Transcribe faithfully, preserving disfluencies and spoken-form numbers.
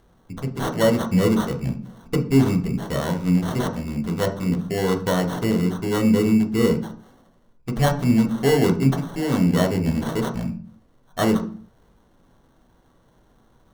You put the slightest notice of them. Put busy themselves in assisting in conducting the four or five sailors who are unloading the goods. The captain went forward interfering rather than assisting. I was